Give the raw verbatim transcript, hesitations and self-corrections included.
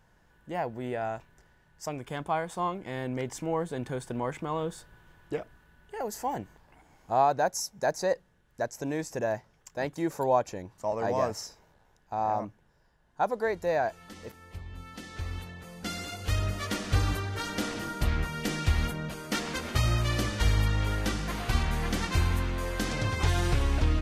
Yeah, we uh, sung the campfire song and made s'mores and toasted marshmallows. Yeah. Yeah, it was fun. Uh, that's that's it. That's the news today. Thank you for watching. That's all there I was. Guess. Um, yeah. Have a great day. I, if